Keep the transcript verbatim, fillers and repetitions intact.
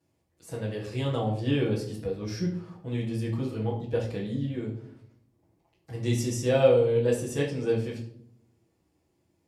Ça n'avait rien à envier, heu, ce qui se passe au CHU. On a eu des écos vraiment hyper quali, heu, des C C A, heu, la C C A qui nous avait fait